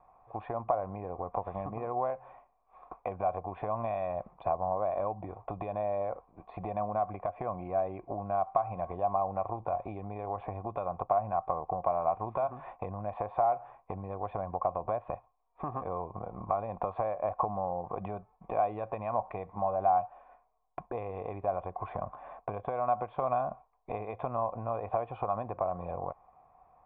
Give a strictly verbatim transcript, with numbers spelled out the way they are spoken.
recursión para el middleware, porque en el middleware la recursión es, o sea, vamos a ver, es obvio. Tú tienes, si tienes una aplicación y hay una página que llama a una ruta y el middleware se ejecuta tanto página como para la ruta, uh-huh. en un S S R el middleware se va a invocar dos veces. Uh-huh. ¿Vale? Entonces es como, yo ahí ya teníamos que modelar, eh, evitar la recursión. Pero esto era una persona, eh, esto no, no estaba hecho solamente para middleware.